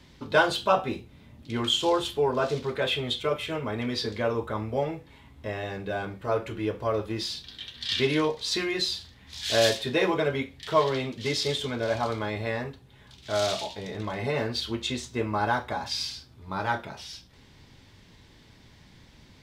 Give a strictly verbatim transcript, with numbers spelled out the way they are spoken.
Dance Papi, your source for Latin percussion instruction. My name is Edgardo Cambon, and I'm proud to be a part of this video series. Uh, today we're going to be covering this instrument that I have in my hand, uh, in my hands, which is the maracas. Maracas.